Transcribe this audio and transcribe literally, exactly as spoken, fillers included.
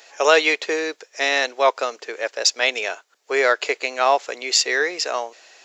Hello YouTube and welcome to F S Mania. We are kicking off a new series on